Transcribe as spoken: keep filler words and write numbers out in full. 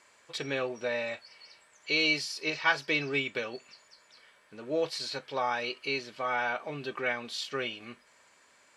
water mill there is it has been rebuilt, and the water supply is via underground stream.